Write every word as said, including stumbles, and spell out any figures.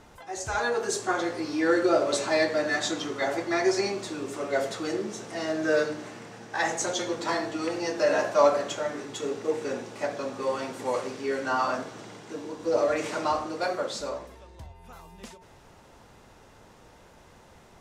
I started with this project a year ago. I was hired by National Geographic magazine to photograph twins, and um, I had such a good time doing it that I thought I turned it into a book and kept on going for a year now, and the book will already come out in November. So.